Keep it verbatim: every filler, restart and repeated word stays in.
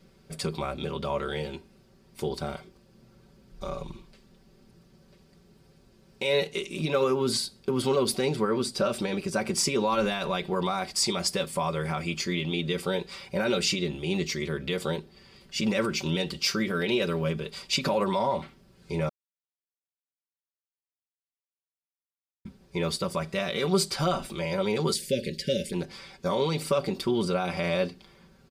I took my middle daughter in full time. Um, and it, you know, it was, it was one of those things where it was tough, man, because I could see a lot of that, like where my, I could see my stepfather, how he treated me different. And I know she didn't mean to treat her different. She never meant to treat her any other way, but she called her mom, you know, you know, stuff like that. It was tough, man. I mean, it was fucking tough. And the, the only fucking tools that I had